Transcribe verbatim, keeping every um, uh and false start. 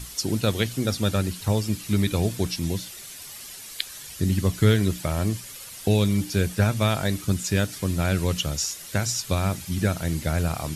zu unterbrechen, dass man da nicht tausend Kilometer hochrutschen muss, bin ich über Köln gefahren und äh, da war ein Konzert von Nile Rodgers. Das war wieder ein geiler Abend.